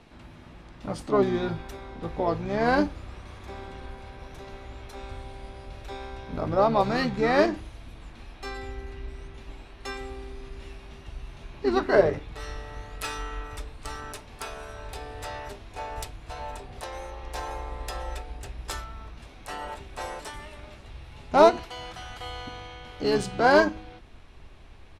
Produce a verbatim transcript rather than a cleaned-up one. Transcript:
Nastroje dokładnie. Dobra, mamy G. Jest ok. Tak? Jest B.